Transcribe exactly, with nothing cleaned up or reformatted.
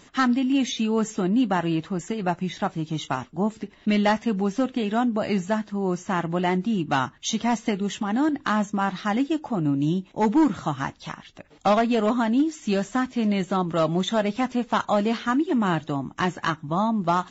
همدلی شیعه و سنی برای توسعه و پیشرفت کشور. گفت ملت بزرگ ایران با عزت و سربلندی و شکست دشمنان از مرحله کنونی عبور خواهد کرد. آقای روحانی سیاست نظام را مشارکت فعال همه مردم از اقوام و